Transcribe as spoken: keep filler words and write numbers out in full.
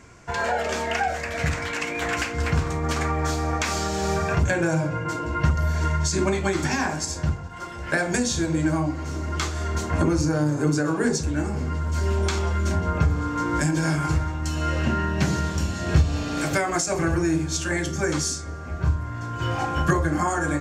And uh, see, when he when he passed that mission, you know, it was uh, it was at risk, you know. And uh, I found myself in a really strange place, broken-hearted.